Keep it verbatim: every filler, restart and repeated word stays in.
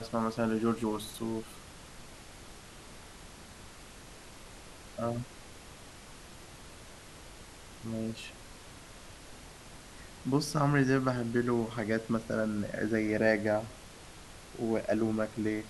اسمع مثلا لجورج وسوف. اه ماشي. بص عمرو دياب بحب له حاجات مثلا زي راجع وألومك ليه.